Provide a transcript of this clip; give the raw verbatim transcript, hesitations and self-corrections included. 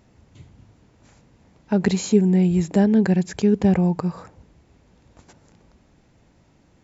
агрессивная езда на городских дорогах